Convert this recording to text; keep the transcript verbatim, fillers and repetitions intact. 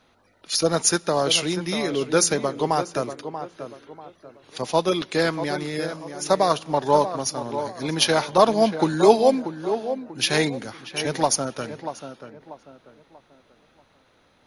في سنة ستة وعشرين دي القداس هيبقى الجمعة الثالثة، ففاضل كام يعني سبع مرات مثلا ولا حاجة. اللي مش هيحضرهم كلهم مش هينجح، مش هيطلع سنة تانية.